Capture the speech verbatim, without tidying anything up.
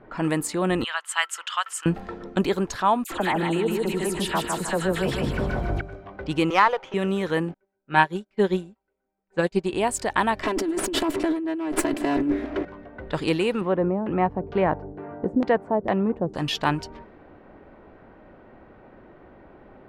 Konventionen ihrer Zeit zu trotzen und ihren Traum von einem Leben für die Wissenschaft zu verwirklichen. Die geniale Pionierin Marie Curie sollte die erste anerkannte Wissenschaftlerin der Neuzeit werden. Doch ihr Leben wurde mehr und mehr verklärt, bis mit der Zeit ein Mythos entstand,